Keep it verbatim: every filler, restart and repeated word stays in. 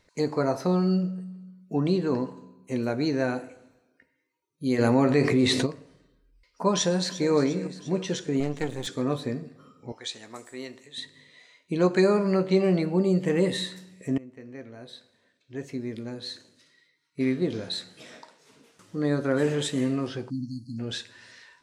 El corazón unido en la vida y el amor de Cristo, cosas que hoy muchos creyentes desconocen, o que se llaman creyentes, y lo peor, no tienen ningún interés en entenderlas, recibirlas y vivirlas. Una y otra vez el Señor nos recuerda que nos